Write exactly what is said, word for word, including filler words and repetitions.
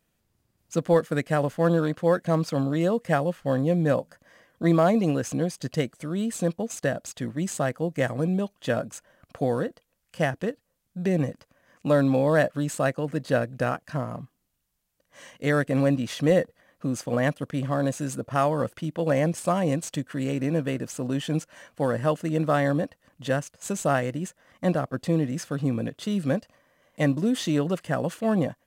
Support for the California Report comes from Real California Milk, reminding listeners to take three simple steps to recycle gallon milk jugs. Pour it, cap it, bin it. Learn more at recycle the jug dot com. Eric and Wendy Schmidt, whose philanthropy harnesses the power of people and science to create innovative solutions for a healthy environment, just societies, and opportunities for human achievement, and Blue Shield of California,